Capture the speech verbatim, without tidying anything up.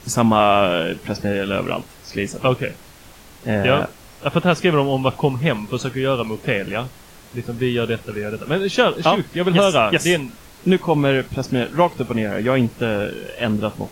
samma pressmeddelande överallt. Okej. Okay. Eh, ja. För att här skriver de om vad kom hem försöker göra mot Telia. Liksom vi gör detta, vi gör detta. Men kör, ja. shoot, jag vill yes, höra. Yes. Det är en... Nu kommer pressmeddelandet rakt upp och ner. Jag har inte ändrat något